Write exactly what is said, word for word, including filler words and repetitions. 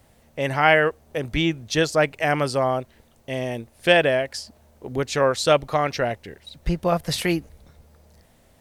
and hire and be just like Amazon and FedEx, which are subcontractors. People off the street.